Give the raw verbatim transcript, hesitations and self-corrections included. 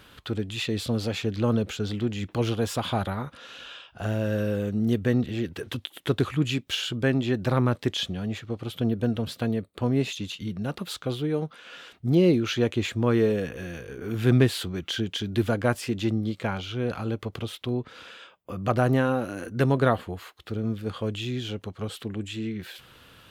które dzisiaj są zasiedlone przez ludzi, pożre Sahara, nie będzie, to, to tych ludzi przybędzie dramatycznie. Oni się po prostu nie będą w stanie pomieścić i na to wskazują nie już jakieś moje wymysły czy, czy dywagacje dziennikarzy, ale po prostu badania demografów, w którym wychodzi, że po prostu ludzi